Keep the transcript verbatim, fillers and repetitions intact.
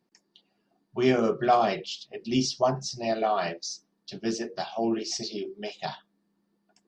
We are obliged, at least once in our lives, to visit the holy city of Mecca.